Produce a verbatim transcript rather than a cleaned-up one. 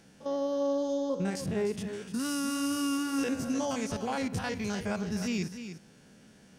Oh, next page. Zzz, it's noise, like why are you typing like you have a disease?